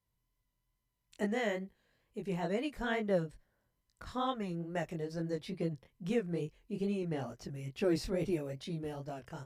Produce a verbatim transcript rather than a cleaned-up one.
And then, if you have any kind of calming mechanism that you can give me, you can email it to me at joyce radio at gmail dot com.